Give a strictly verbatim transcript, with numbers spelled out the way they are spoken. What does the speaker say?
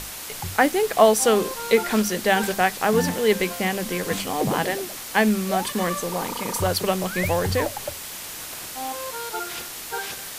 I think also it comes down to the fact I wasn't really a big fan of the original Aladdin. I'm much more into The Lion King, so that's what I'm looking forward to.